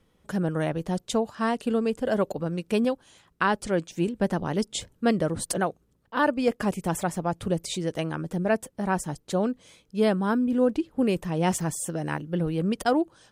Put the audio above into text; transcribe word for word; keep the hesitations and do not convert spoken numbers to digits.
ከመኖሪያ ቤታቸው ሀያ ኪሎ ሜትር ርቆ በሚገኘው አትሮጅቪል በተባለች መንደር ውስጥ ነው። አርብ የካቲት አስራ ሰባት ሁለት ሺህ ዘጠኝ ዓ.ም ራሳቸውን የማሚሎዲ ሁኔታ ያሳስበናል ብለው የሚጠሩ